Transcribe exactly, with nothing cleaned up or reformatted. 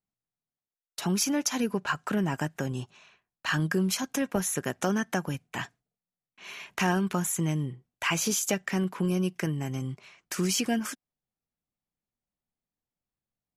정신을 차리고 밖으로 나갔더니 방금 셔틀버스가 떠났다고 했다. 다음 버스는 다시 시작한 공연이 끝나는 두 시간 후